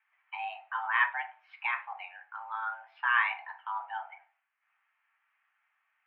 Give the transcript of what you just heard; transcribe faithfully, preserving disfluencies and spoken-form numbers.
a elaborate scaffolding alongside a tall building.